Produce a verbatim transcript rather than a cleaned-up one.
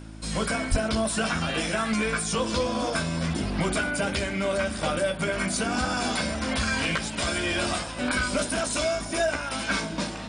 Muchacha hermosa de grandes ojos, muchacha que no deja de pensar. Inspira nuestra sociedad.